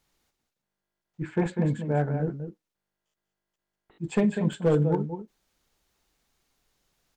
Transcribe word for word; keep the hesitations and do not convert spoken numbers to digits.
de fæstningsværker ned, de ting, som står imod,